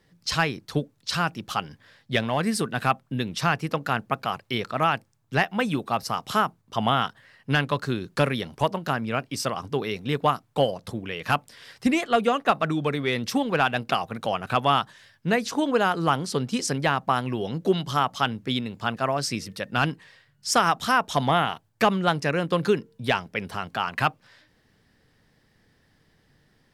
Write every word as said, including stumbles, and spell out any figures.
ใช่ทุกชาติพันธุ์อย่างน้อยที่สุดนะครับหนึ่งชาติที่ต้องการประกาศเอกราชและไม่อยู่กับสหภาพพม่านั่นก็คือกะเหรี่ยงเพราะต้องการมีรัฐอิสระของตัวเองเรียกว่ากอทูเลครับทีนี้เราย้อนกลับมาดูบริเวณช่วงเวลาดังกล่าวกันก่อนนะครับว่าในช่วงเวลาหลังสนธิสัญญาปางหลวงกุมภาพันธ์ปีหนึ่งพันเก้าร้อยสี่สิบเจ็ดนั้นสหภาพพม่ากำลังจะเริ่มต้นขึ้นอย่างเป็นทางการครับ